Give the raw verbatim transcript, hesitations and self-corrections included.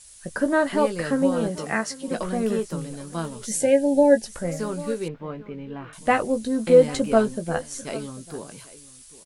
I could not help coming in to ask you to pray with me, to say the Lord's Prayer. That will do good to both of us.